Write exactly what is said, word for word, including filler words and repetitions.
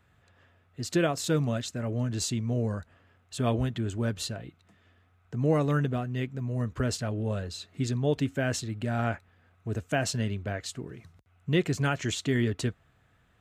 It stood out so much that I wanted to see more, so I went to his website. The more I learned about Nick, the more impressed I was. He's a multifaceted guy with a fascinating backstory. Nick is not your stereotypical